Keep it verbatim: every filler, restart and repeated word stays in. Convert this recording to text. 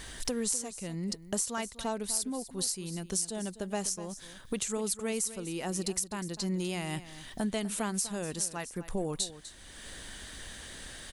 After a second, a slight cloud of smoke was seen at the stern of the vessel, which rose gracefully as it expanded in the air, and then Franz heard a slight report.